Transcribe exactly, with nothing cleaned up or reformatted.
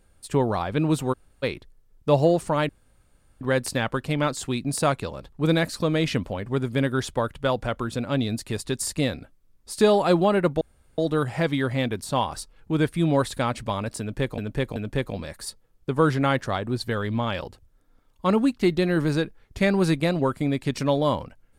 to arrive and was worth the wait. The whole fried red snapper came out sweet and succulent, with an exclamation point where the vinegar-sparked bell peppers and onions kissed its skin. Still, I wanted a bolder, heavier-handed sauce, with a few more Scotch bonnets in the pickle in the pickle in the pickle mix. The version I tried was very mild. On a weekday dinner visit, Tan was again working the kitchen alone.